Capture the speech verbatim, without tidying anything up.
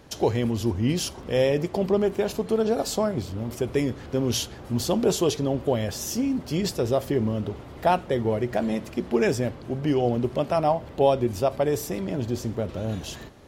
Corremos o risco é, de comprometer as futuras gerações. Né? Você tem, temos, não são pessoas que não conhecem, cientistas afirmando categoricamente que, por exemplo, o bioma do Pantanal pode desaparecer em menos de cinquenta anos.